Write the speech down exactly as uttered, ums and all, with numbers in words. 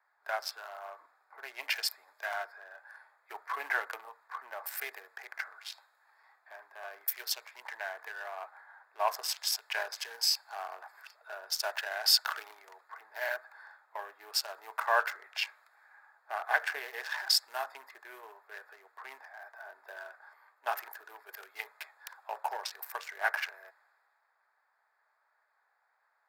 That's uh, pretty interesting that uh, your printer can print out faded pictures. And uh, if you search the internet, there are lots of suggestions uh, uh, such as cleaning your printhead or use a new cartridge. Uh, actually, it has nothing to do with your printhead and uh, nothing to do with your ink. Of course, your first reaction